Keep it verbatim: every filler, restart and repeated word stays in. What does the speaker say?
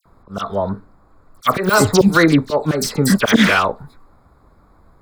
on that one. I think that's what really what makes him stand out.